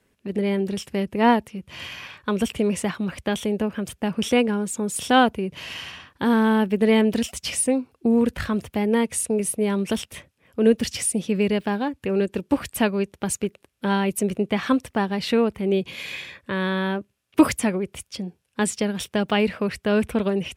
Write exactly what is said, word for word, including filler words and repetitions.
бидний амьдралд байдаг. Тэгээд амлалт хэмээх сайхан магтаалын дуу хамтдаа хүлээн аван сонслоо. Тэгээд аа бидний амьдралд ч гэсэн үрд хамт байна гэсэн эзний амлалт өнөөдөр ч гэсэн хിവэрэ байгаа. Тэгээд өнөөдөр бүх цаг үед бас бид эзэн бидэнтэй хамт байгаа шүү. Таны аа бүх цаг үед чинь аз жаргалтай баяр хөөртэй уйтгаргой нэгт